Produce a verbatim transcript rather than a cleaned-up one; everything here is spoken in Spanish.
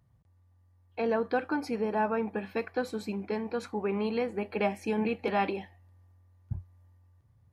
El autor consideraba imperfectos sus intentos juveniles de creación literaria.